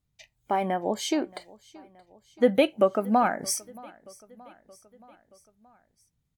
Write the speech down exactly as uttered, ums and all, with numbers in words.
by Nevil Shute. The Big Book of Mars.